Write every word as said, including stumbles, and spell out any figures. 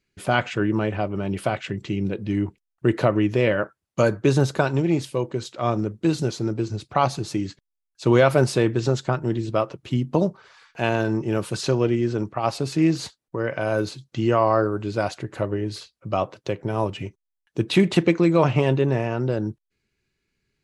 manufacturer, you might have a manufacturing team that do recovery there. But business continuity is focused on the business and the business processes. So we often say business continuity is about the people and, you know, facilities and processes, whereas D R or disaster recovery is about the technology. The two typically go hand in hand, and